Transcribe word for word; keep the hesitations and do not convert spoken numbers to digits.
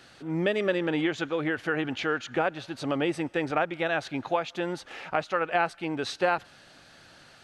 Many, many, many years ago here at Fairhaven Church, God just did some amazing things, and I began asking questions. I started asking the staff,